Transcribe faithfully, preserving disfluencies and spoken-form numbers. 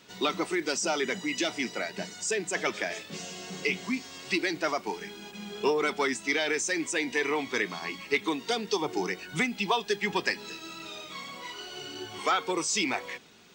L'acqua fredda sale da qui già filtrata, senza calcare. E qui diventa vapore. Ora puoi stirare senza interrompere mai e con tanto vapore, venti volte più potente. Vapor Simac.